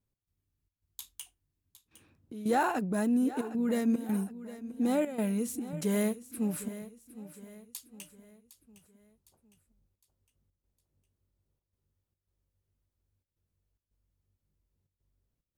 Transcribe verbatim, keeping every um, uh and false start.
Ìyá àgbà ní ewúrẹ́ mẹ́rin, mẹ́rẹ̀ẹ̀rin sì jẹ́ funfun.